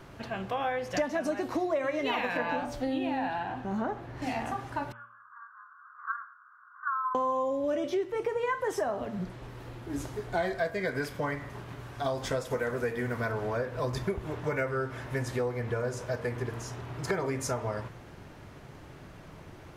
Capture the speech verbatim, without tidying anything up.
Downtown bars. Downtown Downtown's like a cool area now. Yeah. Food. Yeah. Uh huh. Yeah. So, what did you think of the episode? I, I think at this point, I'll trust whatever they do, no matter what. I'll do whatever Vince Gilligan does. I think that it's it's going to lead somewhere.